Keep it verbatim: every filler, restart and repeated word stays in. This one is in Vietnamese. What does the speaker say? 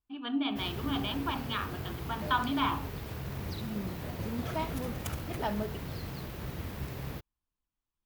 Cái vấn đề này đúng là đáng quan ngại và cần phải quan tâm đấy bà. Ừ, chính xác luôn. Nhất là mấy cái